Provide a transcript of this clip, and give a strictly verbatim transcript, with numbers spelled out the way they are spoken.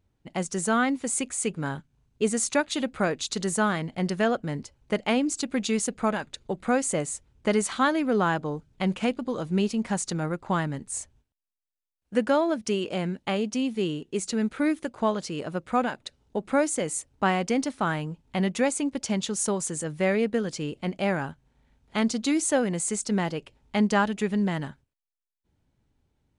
as Design for Six Sigma, is a structured approach to design and development that aims to produce a product or process that is highly reliable and capable of meeting customer requirements. The goal of D M A D V is to improve the quality of a product or process by identifying and addressing potential sources of variability and error, and to do so in a systematic and data-driven manner.